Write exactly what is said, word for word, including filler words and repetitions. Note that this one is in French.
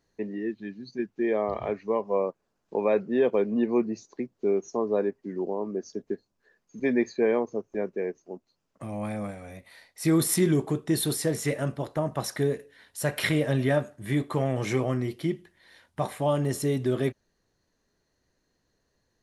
J'ai juste été un, un joueur, euh, on va dire, niveau district euh, sans aller plus loin, mais c'était, c'était une expérience assez intéressante. Ah ouais, ouais, ouais. C'est aussi le côté social, c'est important parce que ça crée un lien, vu qu'on joue en équipe. Parfois, on essaye de